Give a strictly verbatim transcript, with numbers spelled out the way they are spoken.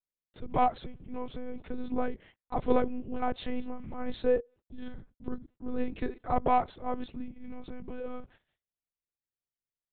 to boxing, you know what I'm saying? Because it's like, I feel like when I change my mindset, yeah, relating, cause I box, obviously, you know what I'm saying? But, uh,